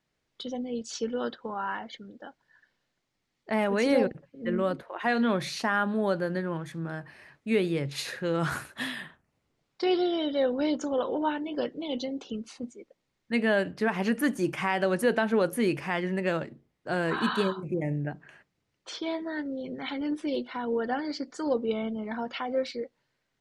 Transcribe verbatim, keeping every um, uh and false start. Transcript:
就在那里骑骆驼啊什么的。哎，我也有我记得，骑骆嗯，驼，还有那种沙漠的那种什么越野车，对对对对，我也做了，哇，那个那个真挺刺激的。那个就是还是自己开的。我记得当时我自己开，就是那个呃一颠一颠的。天呐，你还能自己开？我当时是坐别人的，然后他就是